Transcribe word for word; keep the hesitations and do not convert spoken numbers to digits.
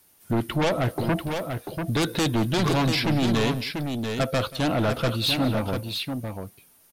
Le toit à croupe, doté de deux grandes cheminées, appartient à la tradition baroque.